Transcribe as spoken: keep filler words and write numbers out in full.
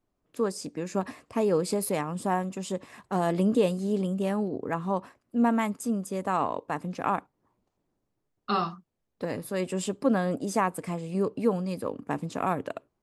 作息，比如说它有一些水杨酸就是呃零点一、零点五，然后慢慢进阶到百分之二。啊，对，所以就是不能一下子开始用用那种百分之二的。